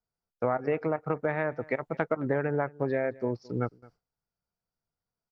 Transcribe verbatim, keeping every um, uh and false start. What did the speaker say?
तो आज एक लाख रुपए है तो क्या पता कल डेढ़ लाख हो जाए, तो उसमें